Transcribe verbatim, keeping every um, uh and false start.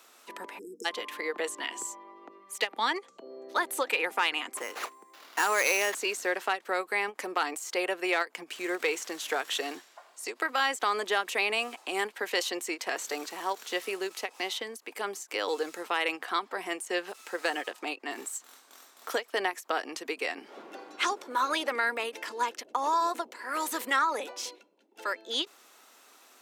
to prepare a budget for your business. Step one, let's look at your finances. Our A S E certified program combines state-of-the-art computer-based instruction, supervised on-the-job training, and proficiency testing to help Jiffy Lube technicians become skilled in providing comprehensive preventative maintenance. Click the next button to begin. Help Molly the Mermaid collect all the pearls of knowledge. For each